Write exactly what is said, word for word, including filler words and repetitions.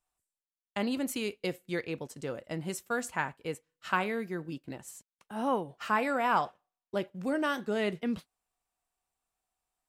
and even see if you're able to do it. And his first hack is hire your weakness. Oh. Hire out. Like, we're not good. Impl-